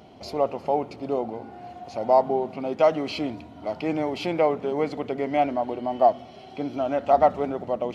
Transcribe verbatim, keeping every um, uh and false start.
sura tofauti kidogo, kwa sababu tunahitaji ushindi, lakini ushindi hauwezi kutegemea ni magoli mangapi, lakini tunataka tuende kupata ushindi.